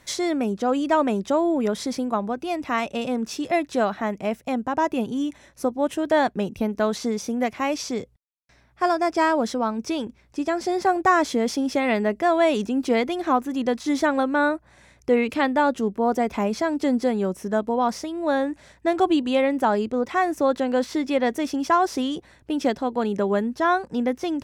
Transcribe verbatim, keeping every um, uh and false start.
是每周一到每周五由世新广播电台 A M 七二九 和 F M 八八点一 所播出的每天都是新的开始。Hello， 大家，我是王静。即将升上大学新鲜人的各位，已经决定好自己的志向了吗？对于看到主播在台上振振有词的播报新闻，能够比别人早一步探索整个世界的最新消息，并且透过你的文章、你的镜